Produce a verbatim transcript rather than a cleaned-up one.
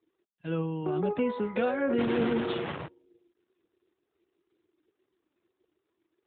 Hello, I'm a piece of garbage.